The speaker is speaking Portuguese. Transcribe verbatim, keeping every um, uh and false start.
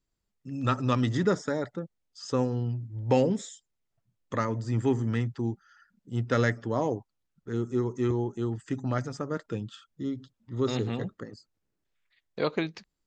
na, na medida certa, são bons para o desenvolvimento intelectual, eu, eu, eu, eu fico mais nessa vertente. E, e você, o que é Uhum. que pensa? Eu acredito